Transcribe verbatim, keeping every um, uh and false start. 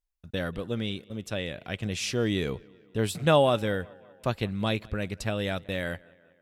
there. But let me let me tell you, I can assure you, there's no other fucking Mike Brancatelli out there